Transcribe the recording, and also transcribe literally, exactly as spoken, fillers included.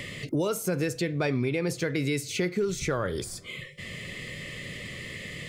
was suggested by medium strategist Shekil Shores.